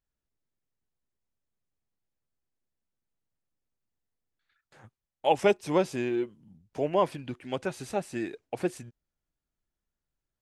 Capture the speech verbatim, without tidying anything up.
En fait, tu vois, c'est pour moi un film documentaire, c'est ça. C'est en fait, c'est